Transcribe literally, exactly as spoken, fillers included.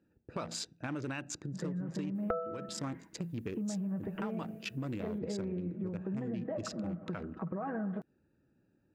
plus Amazon Ads consultancy, website techie bits, and how much money I'll be saving with a handy discount code.